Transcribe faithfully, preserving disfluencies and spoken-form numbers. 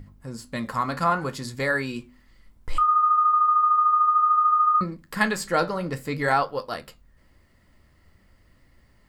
has been Comic-Con, which is very p- I'm kind of struggling to figure out what like